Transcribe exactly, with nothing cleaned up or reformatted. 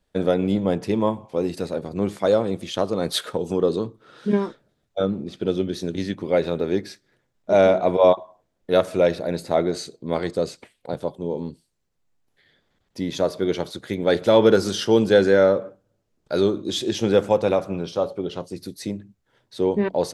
war nie mein Thema, weil ich das einfach null feiere, irgendwie Schaden einzukaufen oder so. Ja, Ähm, ich bin da so ein bisschen risikoreicher unterwegs. Äh, okay. aber ja, vielleicht eines Tages mache ich das einfach nur, um die Staatsbürgerschaft zu kriegen, weil ich glaube, das ist schon sehr, sehr, also es ist schon sehr vorteilhaft, eine Staatsbürgerschaft sich zu ziehen. So, Ja, aus